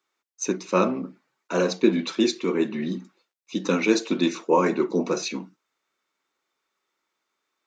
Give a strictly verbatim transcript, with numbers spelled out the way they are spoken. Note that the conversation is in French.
Cette femme, à l'aspect du triste réduit, fit un geste d'effroi et de compassion.